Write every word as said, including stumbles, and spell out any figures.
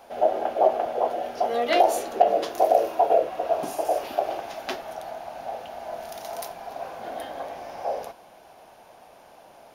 So there it is.